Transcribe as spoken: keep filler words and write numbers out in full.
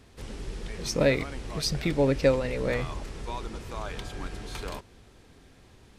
There's like, there's some people to kill anyway.